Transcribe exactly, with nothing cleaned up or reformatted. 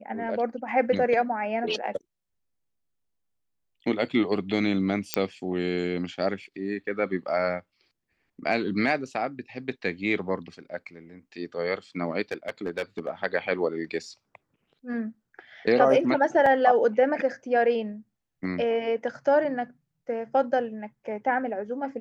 انا والأكل برضو بحب طريقة معينة في الاكل. والأكل الأردني المنسف ومش عارف إيه كده بيبقى المعدة ساعات بتحب التغيير برضو في الأكل، اللي أنت تغير في نوعية الأكل ده بتبقى حاجة حلوة للجسم. مم. إيه طب رأيك انت مثلا؟ مثلا لو قدامك اختيارين، مم. اه تختار انك تفضل انك تعمل عزومة في